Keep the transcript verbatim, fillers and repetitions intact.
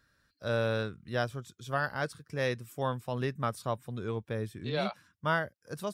uh, ja, soort zwaar uitgeklede vorm van lidmaatschap van de Europese Unie. Ja. Maar het was